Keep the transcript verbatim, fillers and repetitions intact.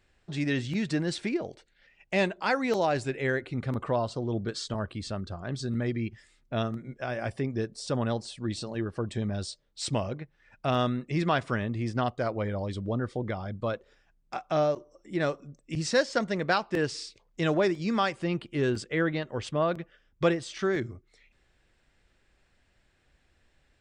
that is used in this field. And I realize that Eric can come across a little bit snarky sometimes, and maybe um, I, I think that someone else recently referred to him as smug. Um, he's my friend. He's not that way at all. He's a wonderful guy. But, uh, you know, he says something about this in a way that you might think is arrogant or smug, but it's true.